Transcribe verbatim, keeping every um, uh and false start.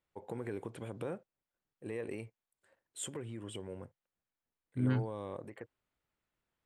والكوميك اللي كنت بحبها اللي هي الايه، السوبر هيروز عموما. اللي امم. هو دي كانت